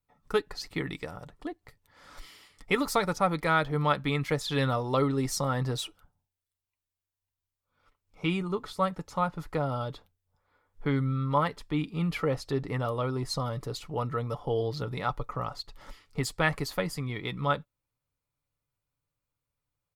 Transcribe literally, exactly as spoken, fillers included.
Click, security guard. Click. He looks like the type of guard who might be interested in a lowly scientist. He looks like the type of guard who might be interested in a lowly scientist wandering the halls of the upper crust. His back is facing you. It might